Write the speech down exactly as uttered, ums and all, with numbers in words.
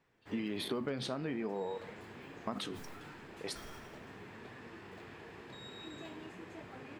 Y estuve pensando y digo, macho, es...